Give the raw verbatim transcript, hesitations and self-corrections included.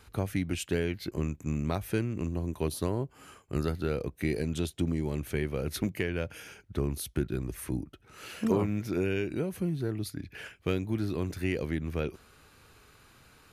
Coffee bestellt und einen Muffin und noch ein Croissant. Und dann sagt er, okay, and just do me one favor zum Kellner, don't spit in the food. Ja. Und äh, ja, fand ich sehr lustig. War ein gutes Entree auf jeden Fall.